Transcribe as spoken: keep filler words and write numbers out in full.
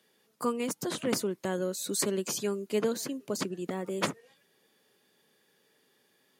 Con estos resultados su selección quedó sin posibilidades.